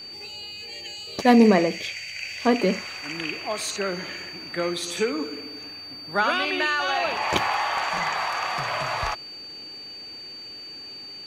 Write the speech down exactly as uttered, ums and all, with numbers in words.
Rami Malek. Hadi. And the Oscar goes to Rami Malek.